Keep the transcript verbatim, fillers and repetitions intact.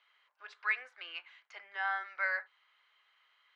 Which brings me to number